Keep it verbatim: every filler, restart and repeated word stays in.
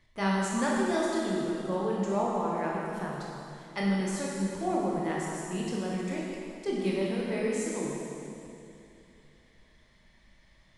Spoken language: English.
Thou hast nothing else to do but go and draw water out of the fountain, and when a certain poor woman asks thee to let her drink, to give it her very civilly.